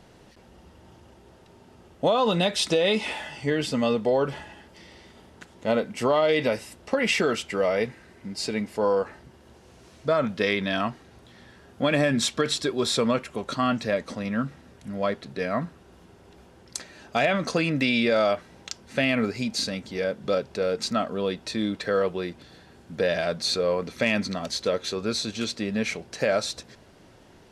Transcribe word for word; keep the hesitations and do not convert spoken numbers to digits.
Well, the next day, here's the motherboard. Got it dried. I'm pretty sure it's dried. Been sitting for about a day now. Went ahead and spritzed it with some electrical contact cleaner and wiped it down. I haven't cleaned the uh, fan or the heat sink yet, but uh, it's not really too terribly bad, so the fan's not stuck. So this is just the initial test.